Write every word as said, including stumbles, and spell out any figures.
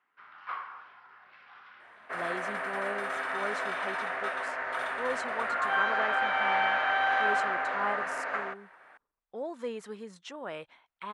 Lazy boys, boys who hated books, boys who wanted to run away from home, boys who were tired of school. All these were his joy